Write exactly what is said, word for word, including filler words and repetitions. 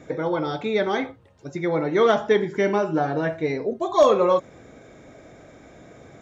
Pero bueno, aquí ya no hay. Así que bueno, yo gasté mis gemas, la verdad que un poco doloroso.